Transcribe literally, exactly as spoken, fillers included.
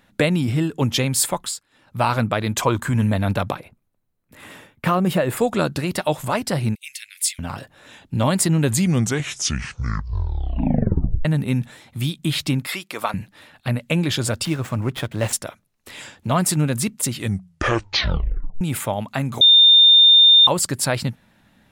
Benny Hill und James Fox waren bei den tollkühnen Männern dabei. Karl Michael Vogler drehte auch weiterhin international. neunzehnhundertsiebenundsechzig neben in Wie ich den Krieg gewann, eine englische Satire von Richard Lester. neunzehnhundertsiebzig in Pet Uniform, ein großes ausgezeichnet